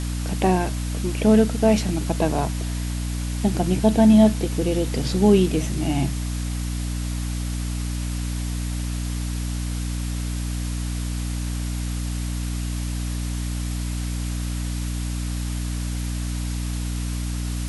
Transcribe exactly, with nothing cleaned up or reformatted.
方、協力会社の方がなんか味方になってくれるってすごいいいですね。